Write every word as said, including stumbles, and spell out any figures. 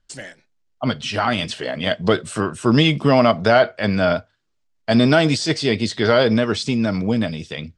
fan. I'm a Giants fan, yeah. But for, for me growing up, that and the and the ninety-six Yankees, because I had never seen them win anything.